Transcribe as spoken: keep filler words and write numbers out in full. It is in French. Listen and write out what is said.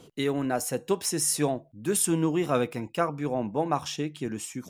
Et on a cette obsession de se nourrir avec un carburant bon marché qui est le sucre.